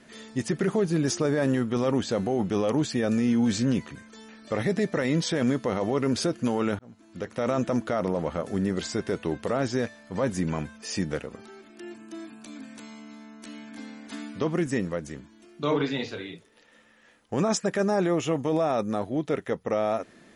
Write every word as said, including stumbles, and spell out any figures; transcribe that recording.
І ці прыходзілі славяне ў Беларусь, або ў Беларусі яны і ўзніклі. Пра гэта і пра іншае мы пагаворым з этнолегам, дактарантам Карлавага універсітэту ў Празе Вадзімам Сідаравым. Добрый дзень, Вадзім. Добрый дзень, Сергей. У нас на канале ўжо была адна гутарка пра